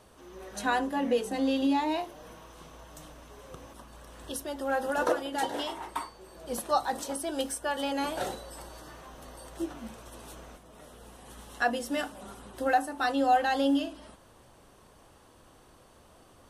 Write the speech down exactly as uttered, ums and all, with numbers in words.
छान कर बेसन ले लिया है। इसमें थोड़ा थोड़ा पानी डाल के इसको अच्छे से मिक्स कर लेना है। अब इसमें थोड़ा सा पानी और डालेंगे।